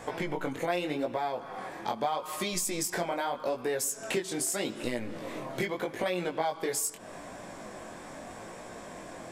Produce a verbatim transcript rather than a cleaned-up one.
for people complaining about about feces coming out of their kitchen sink, and people complaining about their skin.